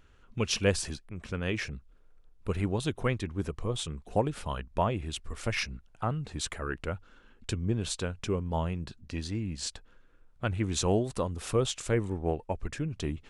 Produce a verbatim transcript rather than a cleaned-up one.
much less his inclination, but he was acquainted with a person qualified by his profession and his character to minister to a mind diseased, and he resolved on the first favourable opportunity